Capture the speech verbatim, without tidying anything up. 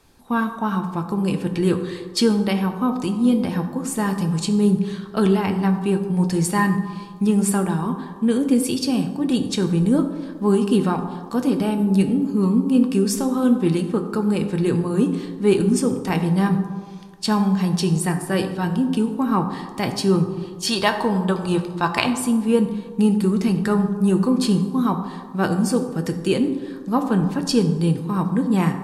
Khoa Khoa học và Công nghệ Vật liệu, Trường Đại học Khoa học Tự nhiên Đại học Quốc gia Thành phố Hồ Chí Minh ở lại làm việc một thời gian, nhưng sau đó nữ tiến sĩ trẻ quyết định trở về nước với kỳ vọng có thể đem những hướng nghiên cứu sâu hơn về lĩnh vực công nghệ vật liệu mới về ứng dụng tại Việt Nam. Trong hành trình giảng dạy và nghiên cứu khoa học tại trường, chị đã cùng đồng nghiệp và các em sinh viên nghiên cứu thành công nhiều công trình khoa học và ứng dụng vào thực tiễn, góp phần phát triển nền khoa học nước nhà.